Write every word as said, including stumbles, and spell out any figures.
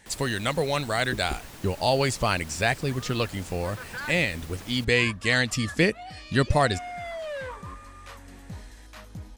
It's for your number one ride or die. You'll always find exactly what you're looking for. And with eBay Guarantee Fit, your part is